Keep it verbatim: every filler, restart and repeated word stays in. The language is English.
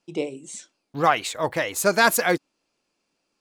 days. Right. Okay. So that's uh,